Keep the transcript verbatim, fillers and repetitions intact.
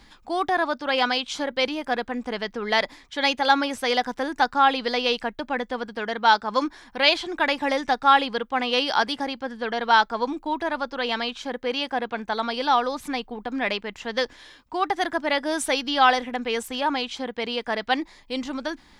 கூட்டுறவுத்துறை அமைச்சர் பெரிய கருப்பன் தெரிவித்துள்ளார். சென்னை தலைமை செயலகத்தில் தக்காளி விலையை கட்டுப்படுத்துவது தொடர்பாகவும் ரேஷன் கடைகளில் தக்காளி விற்பனையை அதிகரிப்பது தொடர்பாகவும் கூட்டுறவுத்துறை அமைச்சர் பெரிய கருப்பன் தலைமையில் ஆலோசனைக் கூட்டம் நடைபெற்றது. கூட்டத்திற்கு பிறகு செய்தியாளர்களிடம் பேசிய அமைச்சர் பெரிய கருப்பன், இன்று முதல்